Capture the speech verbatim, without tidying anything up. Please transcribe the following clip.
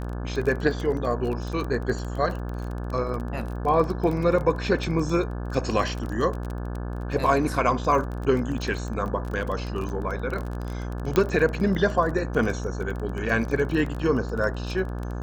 işte depresyon daha doğrusu depresif hal e, evet. bazı konulara bakış açımızı katılaştırıyor. Hep evet. aynı karamsar döngü içerisinden bakmaya başlıyoruz olaylara. Bu da terapinin bile fayda etmemesine sebep oluyor. Yani terapiye gidiyor mesela kişi,